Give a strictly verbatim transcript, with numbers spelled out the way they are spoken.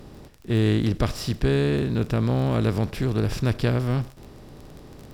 Et il participait notamment à l'aventure de la FNACAV,